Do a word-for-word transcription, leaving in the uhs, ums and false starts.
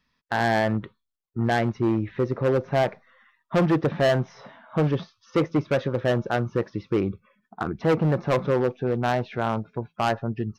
and ninety physical attack, one hundred defense, one hundred sixty special defense, and sixty speed. I'm taking the total up to a nice round for five hundred